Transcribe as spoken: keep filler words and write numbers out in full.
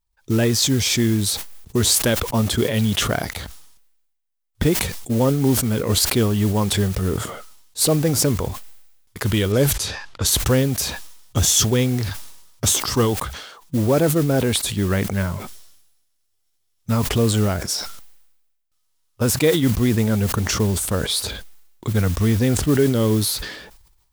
lace your shoes, or step onto any track. Pick one movement or skill you want to improve. Something simple. It could be a lift, a sprint, a swing, a stroke, whatever matters to you right now. Now close your eyes. Let's get your breathing under control first. We're gonna breathe in through the nose